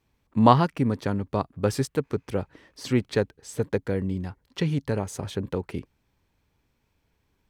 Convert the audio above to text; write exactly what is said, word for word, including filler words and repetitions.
ꯃꯍꯥꯛꯀꯤ ꯃꯆꯥꯅꯨꯄꯥ ꯚꯁꯤꯁꯊꯄꯨꯇ꯭ꯔ ꯁ꯭ꯔꯤ ꯆꯙ ꯁꯇꯀꯔꯅꯤꯅ ꯆꯍꯤ ꯇꯔꯥ ꯁꯥꯁꯟ ꯇꯧꯈꯤ꯫